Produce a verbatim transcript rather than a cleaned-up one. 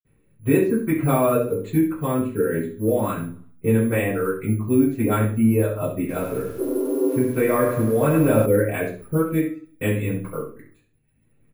This is because of two contraries. One, in a manner, includes the idea of the other, since they are to one another as perfect and imperfect.